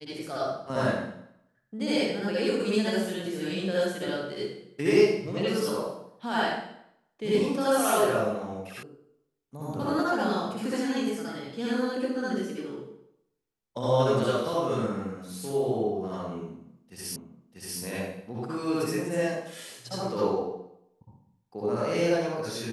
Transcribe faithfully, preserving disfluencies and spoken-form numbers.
ですか。はい。で、なんかよくみんながするんですよ、インターステラーって。え本当ですか？はい。で、インターステラーの曲なんだろう。この中の曲じゃないですかね。ピアノの曲なんですけど。ああ、でもじゃあ多分、そうなんですですね。僕、全然、ちゃんと、こう、なんか映画にもっと集